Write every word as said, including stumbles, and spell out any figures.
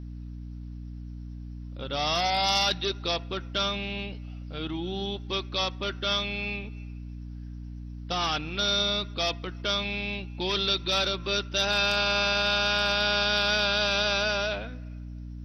राज कपटं रूप कपटं धन कपटं कुल गर्भ तै